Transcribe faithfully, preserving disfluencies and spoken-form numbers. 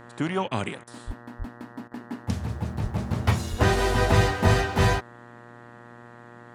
Studio audience.